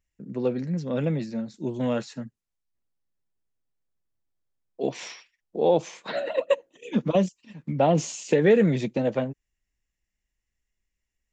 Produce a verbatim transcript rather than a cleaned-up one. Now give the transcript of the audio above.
Bulabildiniz mi? Öyle mi izliyorsunuz? Uzun versiyon. Of. Of. Ben ben severim Yüzüklerin Efendisi.